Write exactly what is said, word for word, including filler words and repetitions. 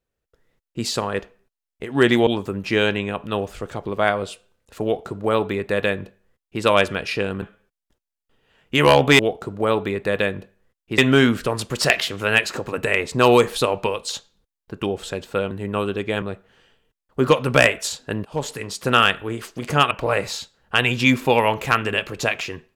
He sighed. It really was all of them journeying up north for a couple of hours, for what could well be a dead end. His eyes met Sherman. You'll all be what could well be a dead end. He's been moved onto protection for the next couple of days. No ifs or buts, the dwarf said firmly, who nodded again. We've got debates and hustings tonight. We we can't a place. I need you four on candidate protection.